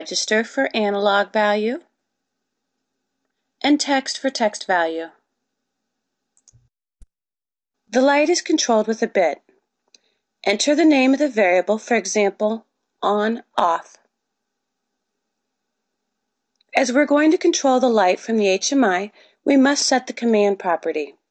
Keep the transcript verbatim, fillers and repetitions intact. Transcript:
register for analog value, and text for text value. The light is controlled with a bit. Enter the name of the variable, for example, on, off. As we're going to control the light from the H M I, we must set the command property.